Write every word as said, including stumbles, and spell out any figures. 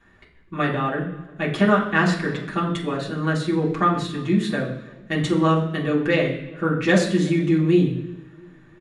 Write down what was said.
My daughter, I cannot ask her to come to us unless you will promise to do so, and to love and obey her just as you do me.